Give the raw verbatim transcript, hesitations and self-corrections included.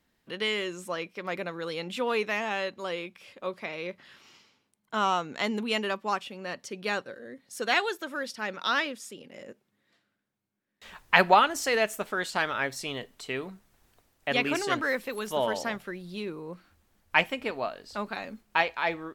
it is. Like, am I gonna really enjoy that? Like, okay. Um, and we ended up watching that together. So that was the first time I've seen it. I want to say that's the first time I've seen it, too. At yeah, I couldn't remember if it was full. the first time for you. I think it was. Okay. I, I,